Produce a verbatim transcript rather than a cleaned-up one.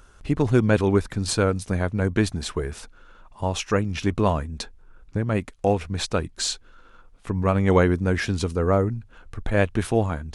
People who meddle with concerns they have no business with are strangely blind. They make odd mistakes, from running away with notions of their own, prepared beforehand.